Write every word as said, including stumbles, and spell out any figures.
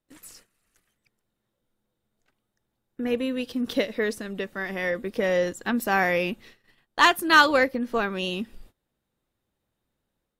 Maybe we can get her some different hair because I'm sorry. That's not working for me.